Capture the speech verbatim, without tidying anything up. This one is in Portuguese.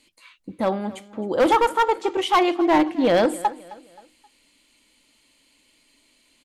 Então, tipo, eu já gostava de bruxaria quando eu era criança.